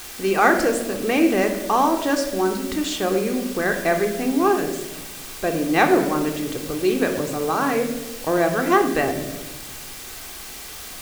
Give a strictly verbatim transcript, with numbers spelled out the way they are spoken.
The artist that made it all just wanted to show you where everything was, but he never wanted you to believe it was alive or ever had been.